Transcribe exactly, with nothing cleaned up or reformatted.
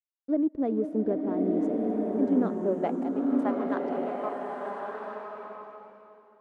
Let me play you some goodbye music, and do not go back because I will not take it.